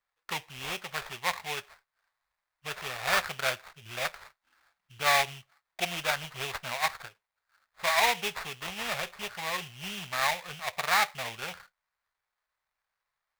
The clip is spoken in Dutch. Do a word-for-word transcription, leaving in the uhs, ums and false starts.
kopieert of als je wachtwoord wat je hergebruikt lekt, dan kom je daar niet heel snel achter. Voor al dit soort dingen heb je gewoon minimaal een apparaat nodig